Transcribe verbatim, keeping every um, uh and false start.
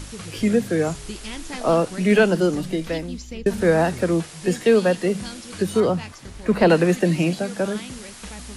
kildefører. Og lytterne ved måske ikke, hvad en kildefører er. Kan du beskrive, hvad det betyder? Du kalder det vist en handler, gør du ikke?